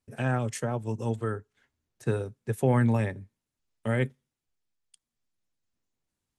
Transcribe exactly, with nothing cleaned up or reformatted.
Al traveled over to the foreign land, all right?